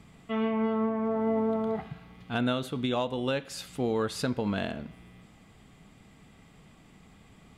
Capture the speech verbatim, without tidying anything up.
And those will be all the licks for Simple Man.